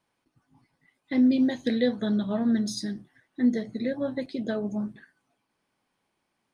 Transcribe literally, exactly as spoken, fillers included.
A mmi ma telliḍ d aneɣrum-nsen, anda telliḍ ad ak-id-awḍen.